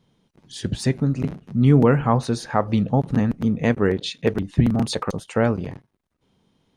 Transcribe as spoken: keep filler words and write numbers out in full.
Subsequently, new warehouses have been opened in average every three months across Australia.